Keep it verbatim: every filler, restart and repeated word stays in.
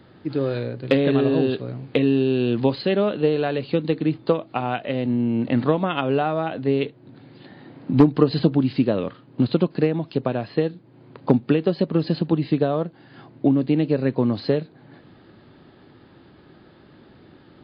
del el, tema de los abusos, el vocero de la Legión de Cristo a, en, en Roma hablaba de, de un proceso purificador. Nosotros creemos que para hacer completo ese proceso purificador uno tiene que reconocer